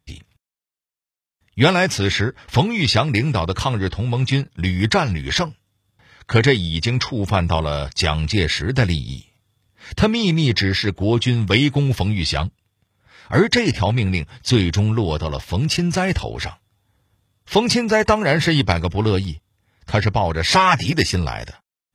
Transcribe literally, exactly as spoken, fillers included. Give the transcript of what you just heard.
敌。原来此时冯玉祥领导的抗日同盟军屡战屡胜，可这已经触犯到了蒋介石的利益，他秘密指示国军围攻冯玉祥，而这条命令最终落到了冯钦哉头上。冯钦哉当然是一百个不乐意，他是抱着杀敌的心来的，